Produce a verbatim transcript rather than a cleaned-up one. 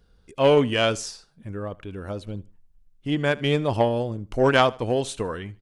Oh, yes, interrupted her husband. He met me in the hall and poured out the whole story.